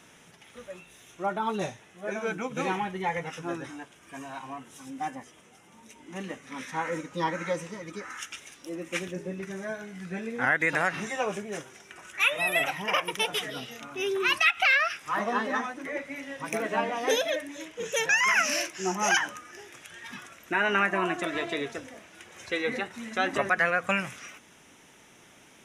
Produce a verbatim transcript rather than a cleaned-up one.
पूरा डाल ले ढुक ढुक আমার দিকে আগে ধাক্কা দে কেন আমার গাছ আছে বুঝলে আচ্ছা এদিকে তুই আগে দিকে আসিস এদিকে এদিকে থেকে দিল্লি থেকে দিল্লি আগে দিয়ে ধর ঢুকে যাবো ঢুকে যাবো হ্যাঁ এটা কা আয় আয় আগে যা যা না না না না চল যাও চল চল चल चल चल कपड़ा ढाल कर खोल ना